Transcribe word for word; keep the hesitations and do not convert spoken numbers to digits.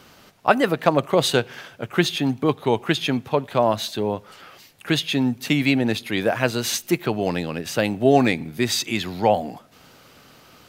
I've never come across a, a Christian book or Christian podcast or Christian T V ministry that has a sticker warning on it saying, warning, this is wrong.